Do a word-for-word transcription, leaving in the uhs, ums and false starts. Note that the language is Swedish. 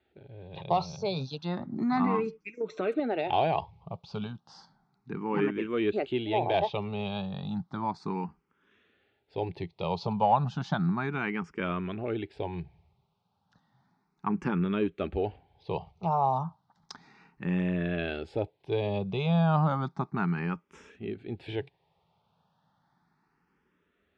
Eh, Vad säger du? När ja. du gick i lågstadiet menar du? Ja, ja, absolut. Det var ju, ja, det vi var ju ett killgäng där som eh, inte var så, så omtyckta. Och som barn så känner man ju det här ganska, man har ju liksom antennerna utanpå. Så. Ja. Eh, så att eh, det har jag väl tagit med mig. Att inte försöka